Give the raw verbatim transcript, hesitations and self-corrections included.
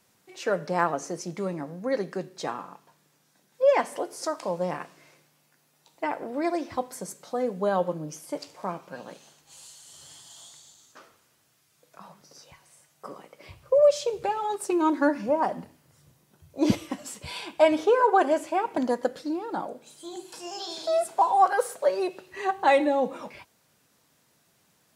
Picture of Dallas. Is he doing a really good job? Yes, let's circle that. That really helps us play well when we sit properly. Oh, yes, good. Who is she balancing on her head? Yes, and hear what has happened at the piano. She's fallen asleep. I know.